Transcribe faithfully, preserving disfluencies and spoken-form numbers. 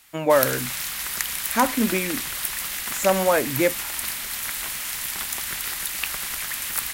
word. How can we somewhat give